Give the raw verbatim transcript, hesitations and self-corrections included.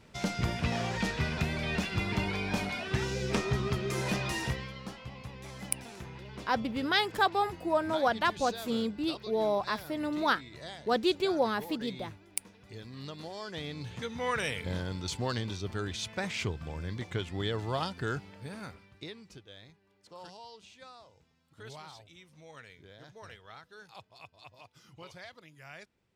Abibiman kabom kuo no wada potin bi wo afenu mu a wodidi won afidida. In the morning. Good morning. And this morning is a very special morning because we have Rocker yeah. in today. The whole show. Christmas wow. Eve morning. Yeah. Good morning, Rocker. What's happening, guys?